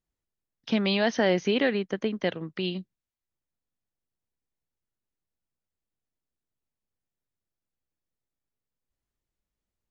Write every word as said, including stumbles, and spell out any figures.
¿Qué me ibas a decir? Ahorita te interrumpí.